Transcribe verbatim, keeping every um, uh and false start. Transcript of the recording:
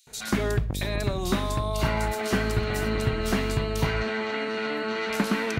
skirt and a long